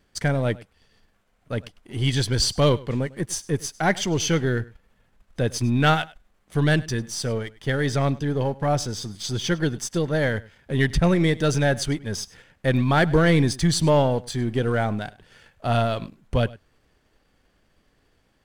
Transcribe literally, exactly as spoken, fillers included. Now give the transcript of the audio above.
It's kind of like like he just misspoke, but I'm like, it's it's actual sugar that's not fermented, so it carries on through the whole process. So it's the sugar that's still there, and you're telling me it doesn't add sweetness, and my brain is too small to get around that. Um, but